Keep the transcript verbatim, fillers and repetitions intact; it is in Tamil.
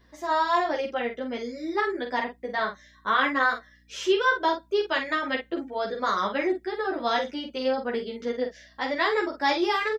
சார வழிபடட்டும், எல்லாம் கரெக்ட் தான். ஆனா சிவ பக்தி பண்ணா மட்டும் போதுமா? அவளுக்குன்னு ஒரு வாழ்க்கை தேவைப்படுகின்றது. அதனால நம்ம கல்யாணம்